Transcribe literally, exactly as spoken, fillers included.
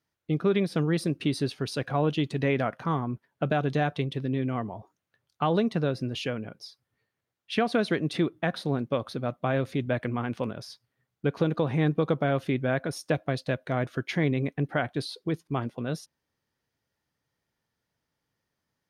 including some recent pieces for psychology today dot com about adapting to the new normal. I'll link to those in the show notes. She also has written two excellent books about biofeedback and mindfulness: The Clinical Handbook of Biofeedback, a step-by-step guide for training and practice with mindfulness,